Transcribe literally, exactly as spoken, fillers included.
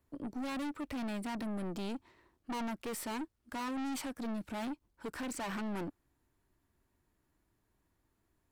गुवारै फोथायनाय जादोंमोन दि मार्केसआ गावनि साख्रिनिफ्राय होखारजाहांमोन।